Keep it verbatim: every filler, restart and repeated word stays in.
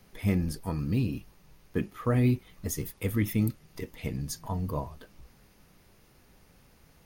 depends on me, but pray as if everything depends on God.